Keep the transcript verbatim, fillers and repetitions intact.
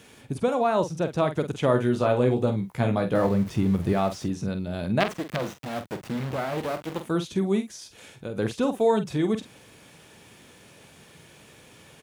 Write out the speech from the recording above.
It's been a while since I've talked about the Chargers. I labeled them kind of my darling team of the offseason, uh, and that's because half the team died after the first two weeks. Uh, they're still four and two, which